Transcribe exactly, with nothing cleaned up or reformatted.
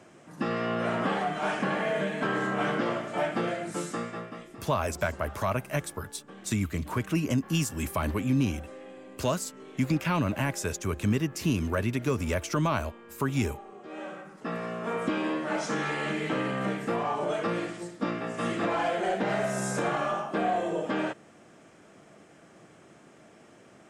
Ply is backed by product experts, so you can quickly and easily find what you need. Plus, you can count on access to a committed team ready to go the extra mile for you.